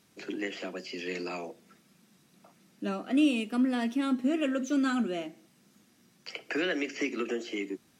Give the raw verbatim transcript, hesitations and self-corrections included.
tulip shaba chire lao lao ani kamla kya phöre lobjon nang rwe phöre mixi lobjon chi